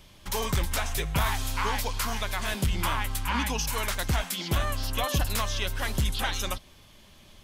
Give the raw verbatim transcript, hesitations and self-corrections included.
Goes in plastic bags. Bro got tools like a handyman. And he go square like a cabby man. Y'all chatting up, she a cranky pants and a